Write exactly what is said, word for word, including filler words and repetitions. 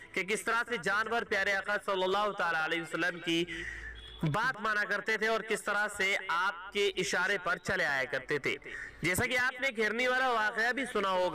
कि किस तरह से जानवर प्यारे आका सल्लल्लाहु ताला अलैहि वसल्लम की बात माना करते थे और किस तरह से आपके इशारे पर चले आया करते थे। जैसा कि आपने एक हिरनी वाला वाकया भी सुना होगा।